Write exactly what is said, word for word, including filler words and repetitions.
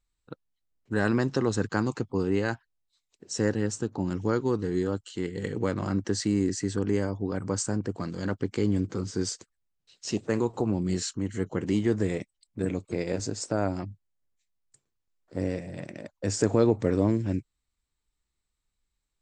Realmente lo cercano que podría ser este con el juego, debido a que, bueno, antes sí, sí solía jugar bastante cuando era pequeño, entonces sí tengo como mis, mis recuerdillos de, de lo que es esta, eh, este juego, perdón.